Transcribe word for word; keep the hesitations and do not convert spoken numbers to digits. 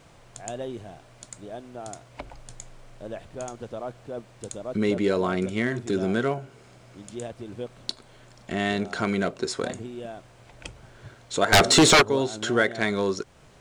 Maybe a line here through the middle and coming up this way. So I have two circles, two rectangles,